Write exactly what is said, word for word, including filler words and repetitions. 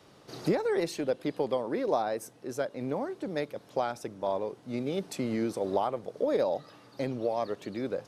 The other issue that people don't realize is that in order to make a plastic bottle, you need to use a lot of oil and water to do this.